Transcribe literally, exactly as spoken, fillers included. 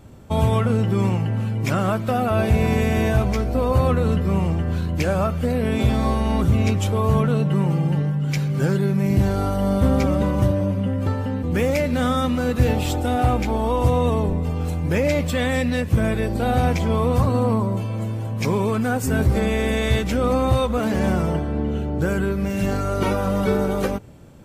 तोड़ दूं नाता ये अब तोड़ दूं या फिर यूं ही छोड़ दूं दरमियां बेनाम रिश्ता वो बेचैन करता जो हो न सके जो बयां दरमियां।